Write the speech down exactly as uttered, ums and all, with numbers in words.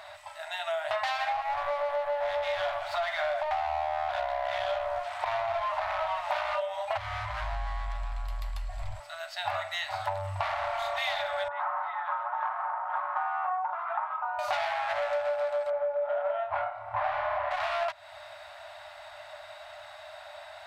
And then I, yeah, it was like a, yeah. So that sounds like this. Still with it.